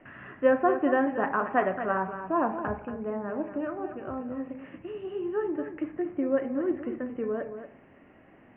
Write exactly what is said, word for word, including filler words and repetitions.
There were some students like outside the class, so I was asking them like, what's going on, what's going on? Then I was like, hey, hey, you know the Kristen Stewart, you know it's Kristen Stewart?